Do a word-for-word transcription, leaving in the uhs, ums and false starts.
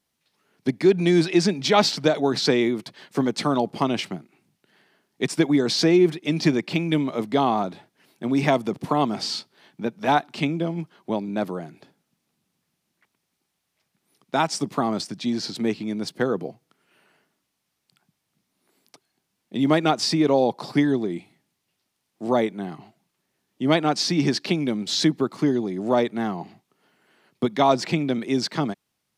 The good news isn't just that we're saved from eternal punishment. It's that we are saved into the kingdom of God, and we have the promise that that kingdom will never end. That's the promise that Jesus is making in this parable. And you might not see it all clearly right now. You might not see his kingdom super clearly right now. But God's kingdom is coming.